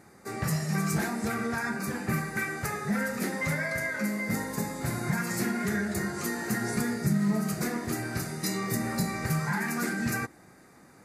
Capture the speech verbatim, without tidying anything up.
Sounds of laughter everywhere. Guys and girls sleeping with them. I must